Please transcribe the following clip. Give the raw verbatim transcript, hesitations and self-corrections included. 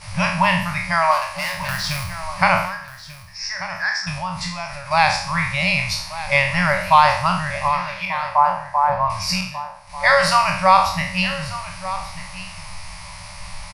Good win for the Carolina Panthers, who kind of kind of actually won two out of their last three games, and they're at five hundred on the year, five and five on the season. Arizona drops to eight.